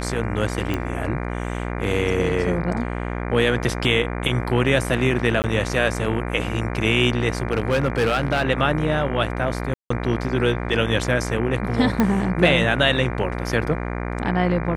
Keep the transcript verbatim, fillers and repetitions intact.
opción no es el ideal. Eh, obviamente es que en Corea salir de la Universidad de Seúl es increíble, súper bueno, pero anda a Alemania o a Estados Unidos con tu título de la Universidad de Seúl es como, men, a nadie le importa, ¿cierto? A nadie le importa.